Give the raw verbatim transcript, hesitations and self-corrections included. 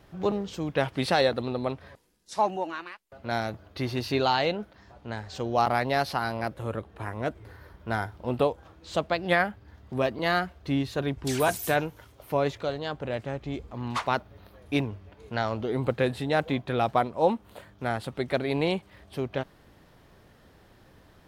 pun sudah bisa ya teman-teman. Sombong amat. Nah, di sisi lain, nah suaranya sangat horeg banget. Nah, untuk speknya, wattnya di seribu watt dan voice coil-nya berada di empat in. Nah, untuk impedansinya di delapan ohm. Nah, speaker ini sudah